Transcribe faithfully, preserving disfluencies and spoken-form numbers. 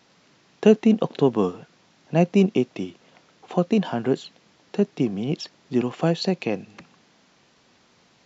thirteen October nineteen eighty, fourteen hundred thirty minutes zero five second